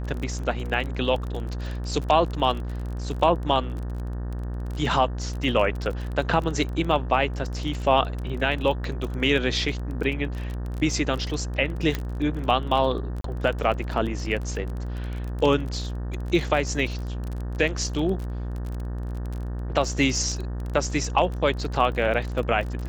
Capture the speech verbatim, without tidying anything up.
ein bisschen da hineingelockt und sobald man, sobald man die hat, die Leute, dann kann man sie immer weiter tiefer hineinlocken, durch mehrere Schichten bringen, bis sie dann schlussendlich irgendwann mal komplett radikalisiert sind. Und ich weiß nicht, denkst du, dass dies, dass dies auch heutzutage recht verbreitet